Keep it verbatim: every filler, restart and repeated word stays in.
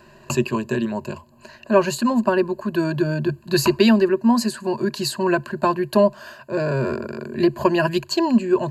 sécurité alimentaire. Alors justement, vous parlez beaucoup de, de, de, de ces pays en développement. C'est souvent eux qui sont la plupart du temps euh, les premières victimes du